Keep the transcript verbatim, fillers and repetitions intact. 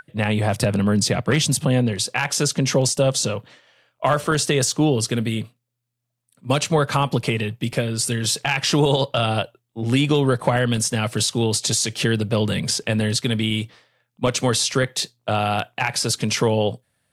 Now you have to have an emergency operations plan. There's access control stuff. So our first day of school is going to be much more complicated because there's actual uh, legal requirements now for schools to secure the buildings. And there's going to be much more strict uh, access control